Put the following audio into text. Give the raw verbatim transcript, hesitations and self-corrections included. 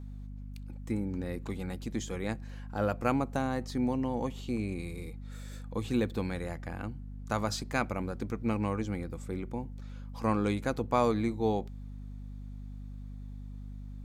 την οικογενειακή του ιστορία, αλλά πράγματα έτσι μόνο, όχι, όχι λεπτομεριακά, τα βασικά πράγματα, τι πρέπει να γνωρίζουμε για τον Φίλιππο. Χρονολογικά το πάω λίγο